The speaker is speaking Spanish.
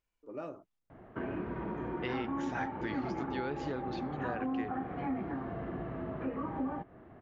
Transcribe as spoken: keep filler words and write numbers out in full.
otro lado. Exacto, y justo te iba a decir algo similar, que